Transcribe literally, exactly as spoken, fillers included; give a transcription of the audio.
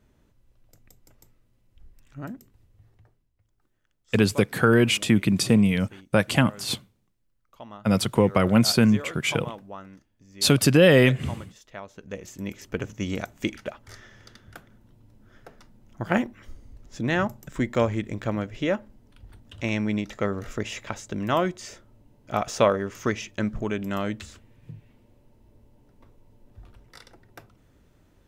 All right. It is the courage to continue that counts. And that's a quote by Winston Churchill. So today, just tells that that's the next bit of the uh, vector. All right. So now, if we go ahead and come over here, and we need to go refresh custom nodes. Uh, sorry, refresh imported nodes.